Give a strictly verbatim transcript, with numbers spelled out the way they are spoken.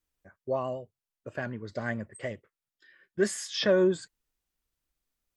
while the family was dying at the Cape. This shows